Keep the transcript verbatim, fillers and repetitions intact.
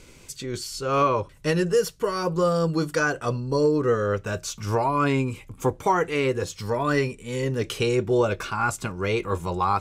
So, and in this problem, we've got a motor that's drawing, for part A, that's drawing in a cable at a constant rate or velocity.